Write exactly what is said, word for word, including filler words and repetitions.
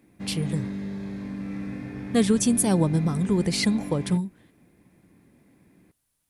之乐。那如今在我们忙碌的生活中，